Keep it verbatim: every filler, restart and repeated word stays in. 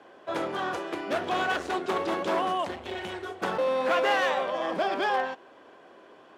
Meu coração tum tum tum. Cadê? Vem, vem.